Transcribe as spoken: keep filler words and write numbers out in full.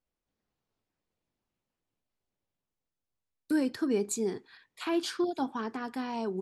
对，特别近，开车的话大概五